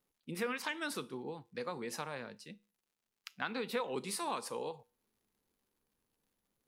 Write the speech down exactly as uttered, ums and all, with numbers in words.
인생을 살면서도 내가 왜 살아야 하지? 난도 대체 어디서 와서